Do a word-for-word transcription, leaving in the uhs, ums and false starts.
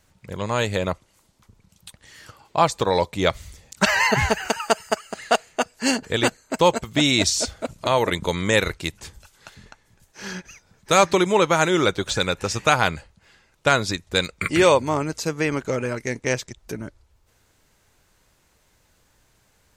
Meillä on aiheena astrologia. Eli top viisi aurinkomerkit. Tämä tuli mulle vähän yllätyksenä, että sä tähän, tämän sitten... Joo, mä oon nyt sen viime kauden jälkeen keskittynyt